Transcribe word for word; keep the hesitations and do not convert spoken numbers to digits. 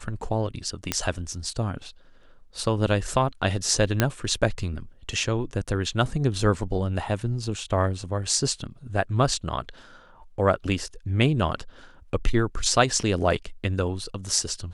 different qualities of these heavens and stars, so that I thought I had said enough respecting them to show that there is nothing observable in the heavens or stars of our system that must not, or at least may not, appear precisely alike in those of the system